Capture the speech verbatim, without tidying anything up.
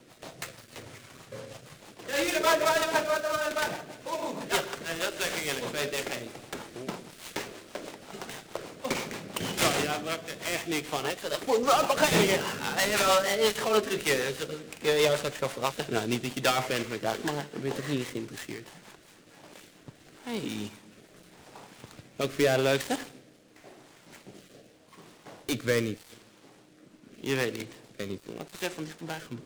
Ja, hier, depan, depan, depan, depan, depan, depan. Oeh, ja, en dat trek ik jullie twee tegen één. Zo, ja, daar brak er echt niks van, hè? Dat moet wel nog even. Ja, het is gewoon een trucje, zodat ik uh, jou straks kan verrassen. Nou, niet dat je daar bent met jou, maar ik ben toch niet geïnteresseerd. Hé. Hey. Welke vind jij de leukste? Ik weet niet. Je weet niet? Ik weet niet. Laten we eens even van dichterbij gaan.